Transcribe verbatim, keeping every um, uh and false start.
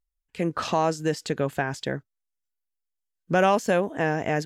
can cause this to go faster. But also, uh, as